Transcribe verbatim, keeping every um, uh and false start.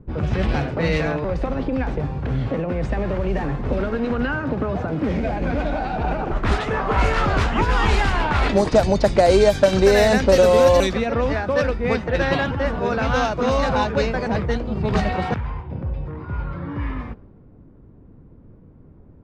Pero... profesor de gimnasia en la Universidad Metropolitana. Como no aprendimos nada, compramos sangre. Muchas, muchas caídas también, pero... Hoy día, Rose, todo lo que es el adelante, o la va a todos a cuenta que salten un poco nuestros